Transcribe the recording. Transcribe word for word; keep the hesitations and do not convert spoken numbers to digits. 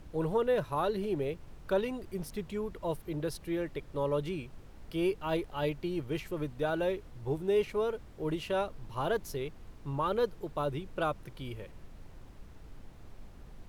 उन्होंने हाल ही में Kalinga institute of industrial technology के आई आई टी विश्वविद्यालय, भुवनेश्वर, ओडिशा, भारत से मानद उपाधि प्राप्त की है।